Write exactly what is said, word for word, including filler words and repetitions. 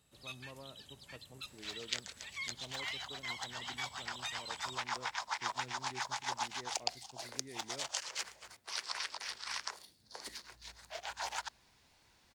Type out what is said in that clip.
Şu an bunlar bana çok saçmalık gibi geliyor. Ben insanlara katılıyorum, insanlar bilinçlendi, insanlar akıllandı. Teknolojinin gelişmesiyle bilgi artık çok hızlı yayılıyor.